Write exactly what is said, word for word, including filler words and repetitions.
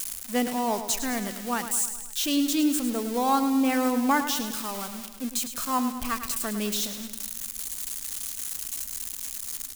Then all turn at once, changing from the long, narrow marching column into compact formation.